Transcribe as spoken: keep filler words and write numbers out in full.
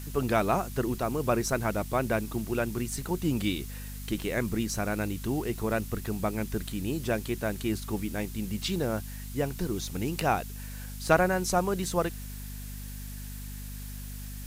penggalak terutama barisan hadapan dan kumpulan berisiko tinggi. K K M beri saranan itu ekoran perkembangan terkini jangkitan kes COVID sembilan belas di China yang terus meningkat. Saranan sama disuarakan